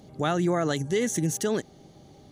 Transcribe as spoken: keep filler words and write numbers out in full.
While you are like this, you can still